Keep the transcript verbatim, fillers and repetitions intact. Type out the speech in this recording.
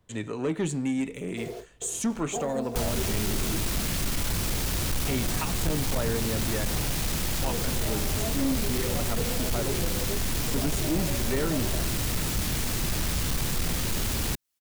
The Lakers need a superstar LeBron James, a top ten player in the N B A offensively to be able to have a two title. So this is very important.